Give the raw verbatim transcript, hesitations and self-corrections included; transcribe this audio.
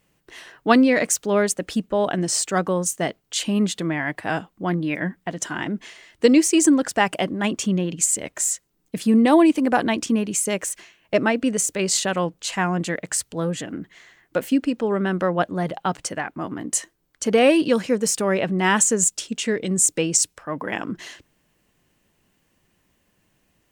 One Year explores the people and the struggles that changed America one year at a time. The new season looks back at nineteen eighty-six. If you know anything about nineteen eighty-six, it might be the Space Shuttle Challenger explosion. But few people remember what led up to that moment. Today, you'll hear the story of NASA's Teacher in Space program.